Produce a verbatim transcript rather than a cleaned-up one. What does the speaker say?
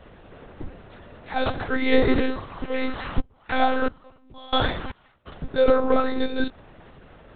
has created space patterns of life that are running in the